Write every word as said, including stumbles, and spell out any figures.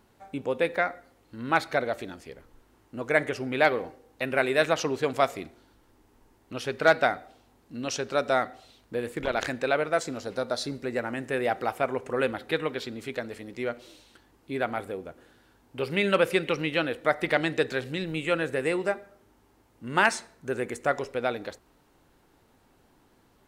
hipoteca, más carga financiera. No crean que es un milagro, en realidad es la solución fácil. No se trata, no se trata de decirle a la gente la verdad, sino se trata simple y llanamente de aplazar los problemas, que es lo que significa, en definitiva, ir a más deuda. dos mil novecientos millones, prácticamente tres mil millones de deuda, más desde que está Cospedal en Castilla.